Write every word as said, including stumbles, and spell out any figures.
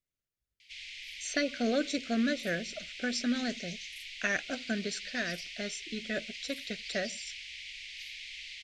Psychological measures of personality are often described as either objective tests